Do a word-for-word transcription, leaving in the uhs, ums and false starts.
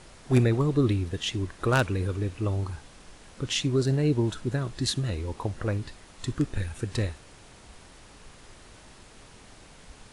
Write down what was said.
We may well believe that she would gladly have lived longer, but she was enabled without dismay or complaint to prepare for death.